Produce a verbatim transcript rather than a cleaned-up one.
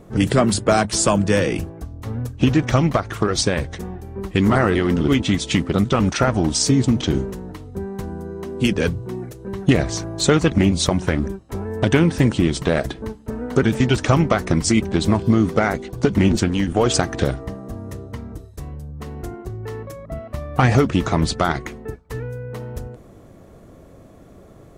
He comes back someday. He did come back for a sec. In Mario and Luigi's Stupid and Dumb Travels Season two. He did? Yes, so that means something. I don't think he is dead. But if he does come back and Zeke does not move back, that means a new voice actor. I hope he comes back.